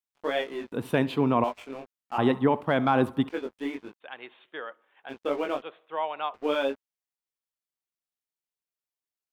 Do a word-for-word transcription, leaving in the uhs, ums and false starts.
prayer is essential, not optional. Uh, yet your prayer matters because of Jesus and his Spirit. And so we're not just throwing up words